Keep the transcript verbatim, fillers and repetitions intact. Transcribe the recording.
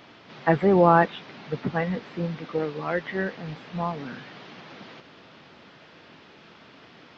As they watched, the planet seemed to grow larger and smaller.